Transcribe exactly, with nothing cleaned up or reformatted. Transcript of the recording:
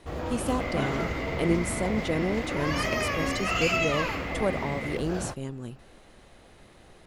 He sat down and in some general terms expressed his goodwill toward all the Ames family.